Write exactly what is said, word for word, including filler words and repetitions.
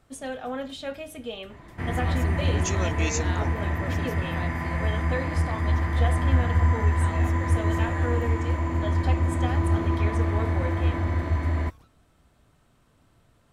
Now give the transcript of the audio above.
episode, I wanted to showcase a game that's actually based on a video game, where the third installment just came out a couple weeks ago. So without further ado, let's check the stats on the Gears of War board game.